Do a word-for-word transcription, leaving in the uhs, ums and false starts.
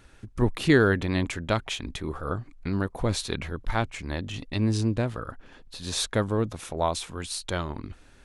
procured an introduction to her, and requested her patronage in his endeavor to discover the philosopher's stone.